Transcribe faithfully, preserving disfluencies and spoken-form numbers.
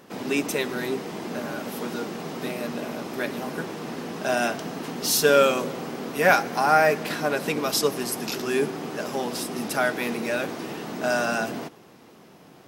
lead tambourine uh, for the band uh, Brett Yonker. Uh, so, yeah, I kind of think of myself as the glue that holds the entire band together. Uh,